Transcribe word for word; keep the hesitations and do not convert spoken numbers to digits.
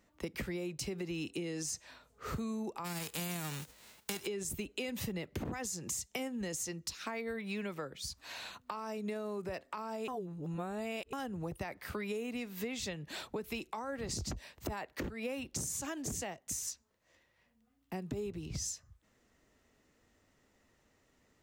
that creativity is who I am. It is the infinite presence in this entire universe. I know that I am my one with that creative vision, with the artist that creates sunsets and babies.